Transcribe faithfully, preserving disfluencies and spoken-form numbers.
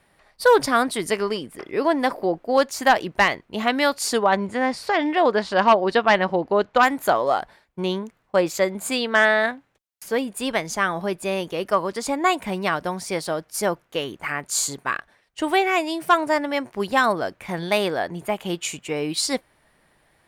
所以我常举这个例子，如果你的火锅吃到一半，你还没有吃完，你正在涮肉的时候，我就把你的火锅端走了，您会生气吗？所以基本上我会建议给狗狗这些耐啃咬东西的时候，就给它吃吧，除非它已经放在那边不要了，啃累了，你再可以取决于是